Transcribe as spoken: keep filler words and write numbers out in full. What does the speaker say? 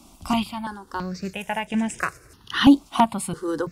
会社なのか教えていただけますか？はい、ハートスフード